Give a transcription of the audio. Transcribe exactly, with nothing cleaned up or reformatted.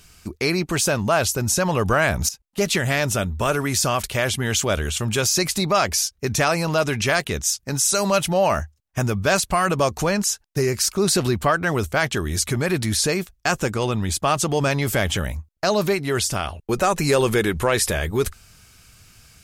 eighty percent less than similar brands. Get your hands on buttery soft cashmere sweaters from just sixty bucks, Italian leather jackets, and so much more. And the best part about Quince, they exclusively partner with factories committed to safe, ethical, and responsible manufacturing. Elevate your style without the elevated price tag with